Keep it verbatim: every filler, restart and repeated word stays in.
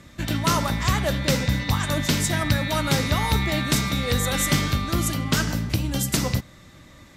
And while we're at it, baby, why don't you tell me one of your biggest fears? I said, losing my penis to a